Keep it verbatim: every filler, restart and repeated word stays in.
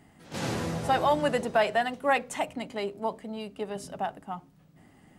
So on with the debate then, and Greg, technically, what can you give us about the car?